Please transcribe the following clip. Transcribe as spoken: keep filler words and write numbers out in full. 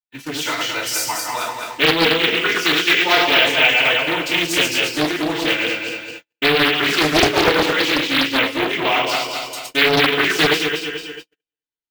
infrastructure that's smart cloud. They were increasing statewide gas tax by fourteen cents to forty-four cents. They were increasing local registration fees by forty watts. They were increasing